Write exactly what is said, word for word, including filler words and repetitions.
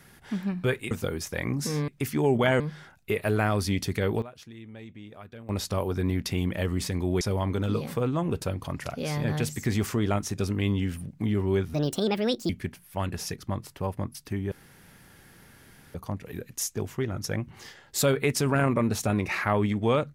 Mm-hmm. But if those things, mm-hmm. if you're aware, mm-hmm. it allows you to go, well, actually, maybe I don't want to start with a new team every single week, so I'm going to look yeah. for longer-term contracts. Yeah, you know, nice. Just because you're freelance, it doesn't mean you've, you're with the new team every week. You could find a six months, twelve months, two year contract. It's still freelancing. So it's around understanding how you work.